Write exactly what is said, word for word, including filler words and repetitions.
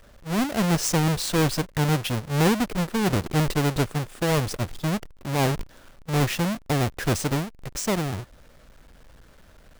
One and the same source of energy may be converted into the different forms of heat, light, motion, electricity, et cetera.